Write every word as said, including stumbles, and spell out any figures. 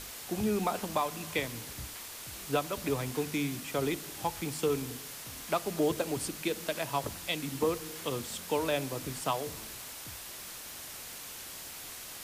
cũng như mã thông báo đi kèm. Giám đốc điều hành công ty Charlotte Hawkinson đã công bố tại một sự kiện tại Đại học Edinburgh ở Scotland vào thứ Sáu.